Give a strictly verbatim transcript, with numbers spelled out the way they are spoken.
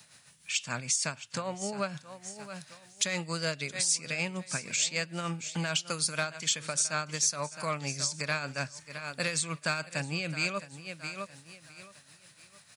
Šta li sad to muva? Čeng udari u sirenu, pa još jednom, na što uzvratiše fasade sa okolnih zgrada. Rezultata nije bilo.